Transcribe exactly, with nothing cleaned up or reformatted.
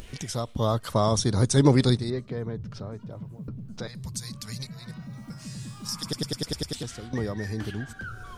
Verwaltungsapparat quasi. Da hat es immer wieder Ideen gegeben, hat gesagt, ja, zehn Prozent weniger. Das immer, ja, wir haben den auf.